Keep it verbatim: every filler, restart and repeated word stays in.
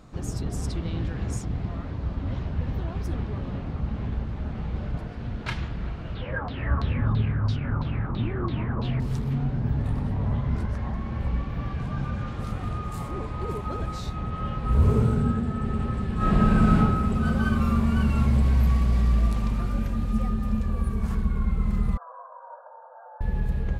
It's just too dangerous. Ooh, ooh, a bush.